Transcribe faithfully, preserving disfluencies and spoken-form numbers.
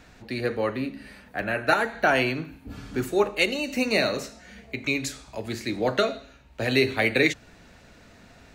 होती है body, and at that time, before anything else, it needs obviously water. पहले hydration.